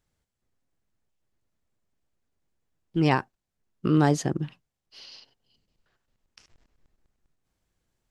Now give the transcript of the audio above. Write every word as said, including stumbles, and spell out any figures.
Yeah, mais ama.